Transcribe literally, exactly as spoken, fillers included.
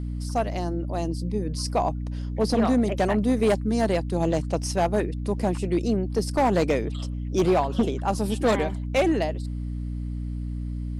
en och ens budskap. Och som ja, du Mikael, om du vet med dig att du har lätt att sväva ut, då kanske du inte ska lägga ut i realtid. Alltså förstår Nej. du? Eller